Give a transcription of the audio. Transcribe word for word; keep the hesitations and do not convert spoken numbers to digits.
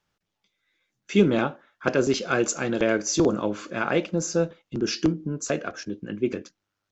Vielmehr hat er sich als eine Reaktion auf Ereignisse in bestimmten Zeitabschnitten entwickelt.